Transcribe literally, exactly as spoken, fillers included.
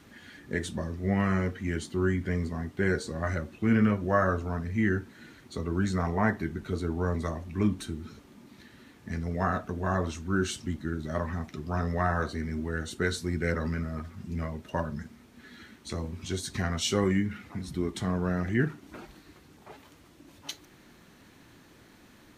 Xbox One, P S three, things like that. So I have plenty enough wires running here. So the reason I liked it because it runs off Bluetooth. And the wire, the wireless rear speakers, I don't have to run wires anywhere, especially that I'm in a you know apartment. So just to kind of show you, let's do a turn around here.